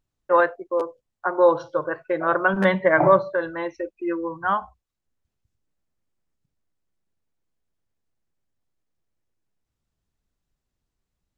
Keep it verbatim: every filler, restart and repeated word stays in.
è tipo agosto, perché normalmente agosto è il mese più, no?